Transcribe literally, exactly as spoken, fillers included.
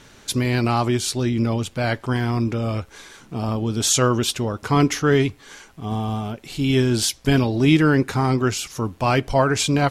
This man, obviously, you know his background uh, uh, with his service to our country. Uh, he has been a leader in Congress for bipartisan efforts.